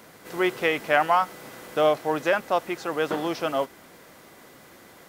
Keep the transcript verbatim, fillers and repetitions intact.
three K camera. The horizontal pixel resolution of